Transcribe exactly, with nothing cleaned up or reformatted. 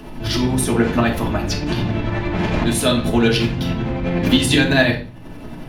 joue sur le plan informatique. Nous sommes Prologique, visionnaires,